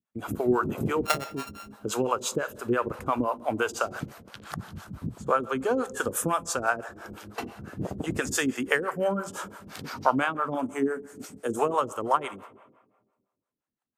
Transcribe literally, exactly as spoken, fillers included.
for the fuel tank, as well as steps to be able to come up on this side. So as we go to the front side, you can see the air horns are mounted on here, as well as the lighting.